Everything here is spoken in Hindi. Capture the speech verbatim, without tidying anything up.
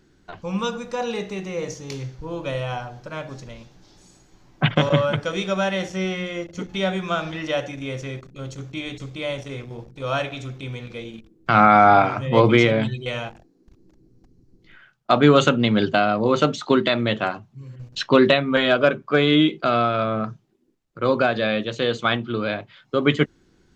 होमवर्क भी कर लेते थे ऐसे, हो गया, उतना कुछ नहीं। और कभी कभार ऐसे छुट्टियां भी मा- मिल जाती थी ऐसे, छुट्टी छुट्टियां ऐसे, वो त्योहार की छुट्टी मिल गई, हाँ वो भी वैकेशन है। मिल गया। अभी वो सब नहीं मिलता, वो सब स्कूल टाइम में था। हम्म, स्कूल टाइम में अगर कोई अ, रोग आ जाए जैसे स्वाइन फ्लू है, तो भी